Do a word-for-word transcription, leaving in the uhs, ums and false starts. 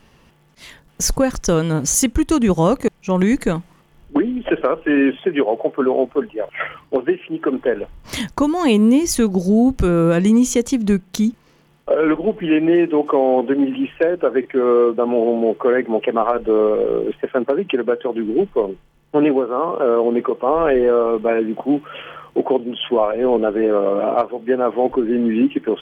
Squareton, c'est plutôt du rock, Jean-Luc ? Oui, c'est ça, c'est, c'est du rock, on peut, le, on peut le dire. On se définit comme tel. Comment est né ce groupe ? À l'initiative de qui ? euh, Le groupe, il est né donc en deux mille dix-sept avec euh, ben, mon, mon collègue, mon camarade euh, Stéphane Pavé, qui est le batteur du groupe. On est voisins, euh, on est copains, et euh, ben, du coup, au cours d'une soirée, on avait, euh, avant, bien avant, causé musique, et puis on